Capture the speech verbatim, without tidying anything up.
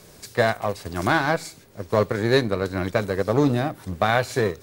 que el senyor Mas, actual president de la Generalitat de Catalunya, va ser